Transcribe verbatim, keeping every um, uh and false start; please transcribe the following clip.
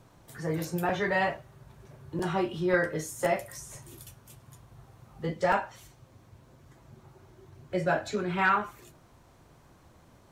because I just measured it, and the height here is six. The depth is about two and a half.